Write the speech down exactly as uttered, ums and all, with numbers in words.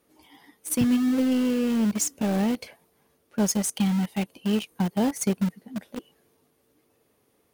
Seemingly disparate processes can affect each other significantly.